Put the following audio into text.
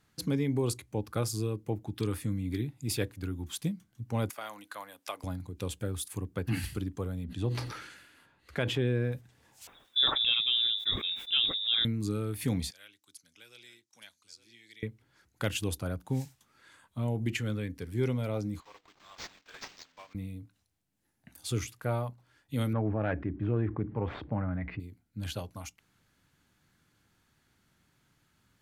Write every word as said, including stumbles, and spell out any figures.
Сме един български подкаст за поп-култура, филми, игри и всякакви други глупости. И поне това е уникалният таглайн, който успя да створя пет минути преди първия епизод. Така че за филми, сериали, които сме гледали, понякога за видеоигри, макар че доста рядко. А, обичаме да интервюраме разни хора, които на нас са интересни, забавни. Също така имаме много варайти епизоди, в които просто спомняме някакви неща от нашото